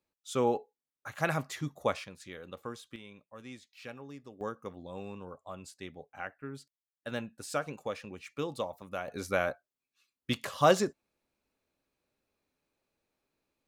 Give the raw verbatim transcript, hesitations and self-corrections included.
So I kind of have two questions here. And the first being, are these generally the work of lone or unstable actors? And then the second question, which builds off of that, is that because it